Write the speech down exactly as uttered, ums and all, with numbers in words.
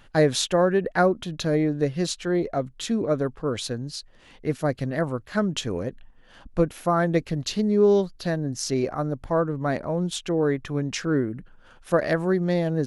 I have started out to tell you the history of two other persons, if I can ever come to it, but find a continual tendency on the part of my own story to intrude, for every man is